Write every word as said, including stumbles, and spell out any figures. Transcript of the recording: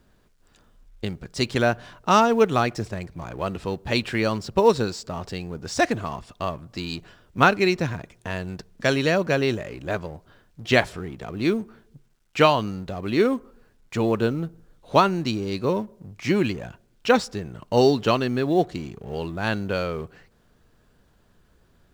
In particular, I would like to thank my wonderful Patreon supporters, starting with the second half of the Margherita Hack and Galileo Galilei level: Jeffrey W., John W., Jordan, Juan Diego, Julia, Justin, Old John in Milwaukee, Orlando,